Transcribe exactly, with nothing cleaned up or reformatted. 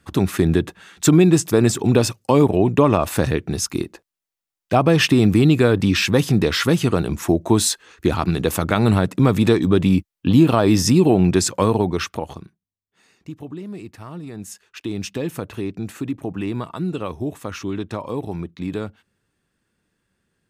findet, zumindest wenn es um das Euro-Dollar-Verhältnis geht. Dabei stehen weniger die Schwächen der Schwächeren im Fokus, wir haben in der Vergangenheit immer wieder über die Liraisierung des Euro gesprochen. Die Probleme Italiens stehen stellvertretend für die Probleme anderer hochverschuldeter Euro-Mitglieder,